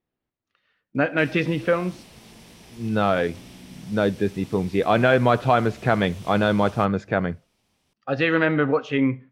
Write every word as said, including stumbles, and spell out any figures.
No, no Disney films? No, no Disney films yet. I know my time is coming. I know my time is coming. I do remember watching